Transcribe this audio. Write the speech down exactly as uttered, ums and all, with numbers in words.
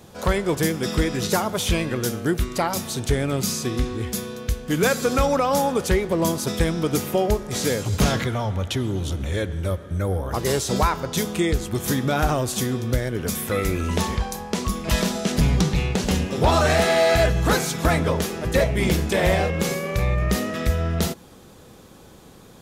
Kringle till they quit his job, a shingle in rooftops in Tennessee. He left a note on the table on September the fourth. He said, I'm packing all my tools and heading up north. I guess a wife and two kids with three miles too many to fade. Wanted Kris Kringle, a deadbeat dad.